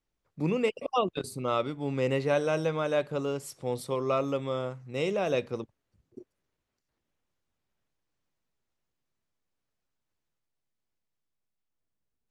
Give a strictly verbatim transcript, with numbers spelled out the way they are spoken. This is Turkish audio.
Bunu neye bağlıyorsun abi? Bu menajerlerle mi alakalı, sponsorlarla mı? Neyle alakalı?